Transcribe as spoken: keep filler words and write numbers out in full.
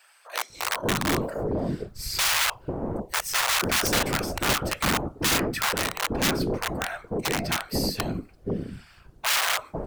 right? You are longer. So it's in our best interest not to go back to an annual pass program anytime soon. Um,